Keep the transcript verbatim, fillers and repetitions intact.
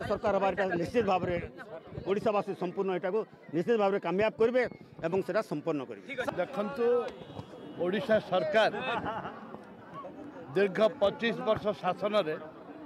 सरकार हमारे निश्चित भाव में ओडिशावासी संपूर्ण यहाँ निश्चित भाव में कामयाब करेंगे और सेटा संपन्न करेंगे। देखंतु ओडिशा सरकार दीर्घ पच्चीस वर्ष शासन रे